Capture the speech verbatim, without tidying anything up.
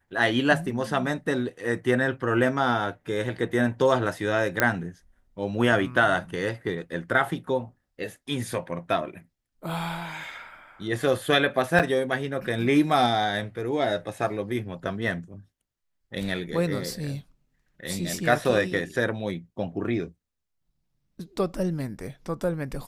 Ahí lastimosamente el- eh, tiene el problema que es el que tienen todas las ciudades grandes o muy habitadas, Mm. que es que el tráfico es insoportable. Ah, Y eso suele pasar, yo imagino que en Lima, en Perú, ha de pasar lo mismo también, pues, en el, bueno, eh, sí. en Sí, el sí, caso de que aquí ser muy concurrido. totalmente, totalmente.